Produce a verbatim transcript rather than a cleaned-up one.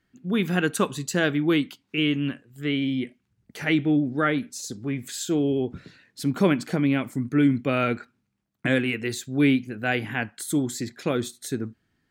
We've had a topsy-turvy week in the cable rates. We've saw some comments coming out from Bloomberg earlier this week that they had sources close to the